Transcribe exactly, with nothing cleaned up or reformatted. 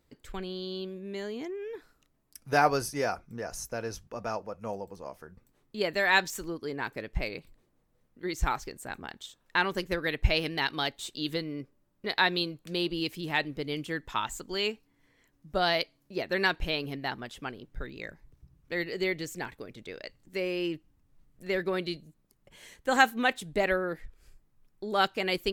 twenty million. That was, yeah, yes, that is about what Nola was offered. Yeah, they're absolutely not going to pay Rhys Hoskins that much. I don't think they were going to pay him that much even, I mean, maybe if he hadn't been injured, possibly. But, yeah, they're not paying him that much money per year. They're they're just not going to do it. They, they're going to, they'll have much better luck, and I think